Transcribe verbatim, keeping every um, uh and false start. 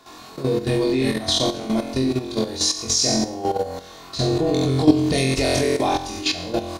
devo dire che la squadra ha mantenuto e, e siamo, siamo comunque contenti a tre quarti, diciamo.